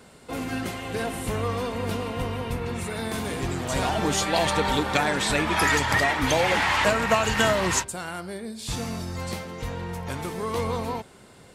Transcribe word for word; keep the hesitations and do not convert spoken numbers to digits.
Almost lost it. Luke Dyer saved it to get Dalton Bowling. Everybody knows time is short and the road